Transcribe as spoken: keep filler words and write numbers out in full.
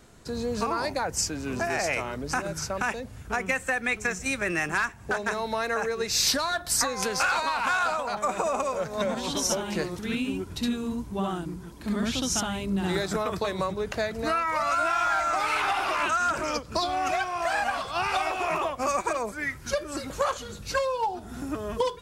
Scissors, and oh. I got scissors hey. this time. Isn't that something? I, I guess that makes us even then, huh? Well, no, mine are really sharp scissors. Oh, oh, oh. Commercial sign okay. three, two, one. Commercial sign now. You guys want to play Mumbly Peg now? No, no! Oh, oh, oh, oh. Gypsy crushes Joel!